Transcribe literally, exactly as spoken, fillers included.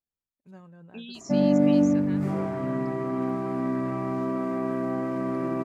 Não, Leonardo Isso, isso, isso. Aham.